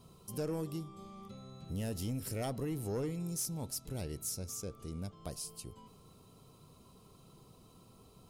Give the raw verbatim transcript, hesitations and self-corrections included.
с дороги. Ни один храбрый воин не смог справиться с этой напастью.